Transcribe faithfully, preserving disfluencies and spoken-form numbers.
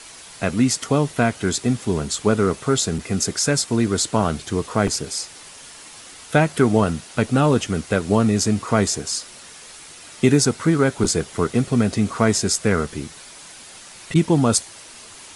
At least twelve factors influence whether a person can successfully respond to a crisis. Factor one. Acknowledgement that one is in crisis. It is a prerequisite for implementing crisis therapy. People must